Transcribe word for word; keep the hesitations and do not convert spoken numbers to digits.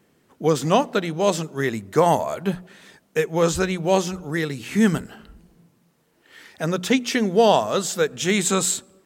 was not that he wasn't really God, it was that he wasn't really human. And the teaching was that Jesus